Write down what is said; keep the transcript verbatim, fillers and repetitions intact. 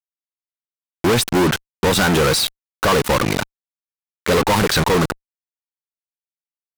Westwood, Los Angeles, California. Kello kahdeksan kolmekymmentä.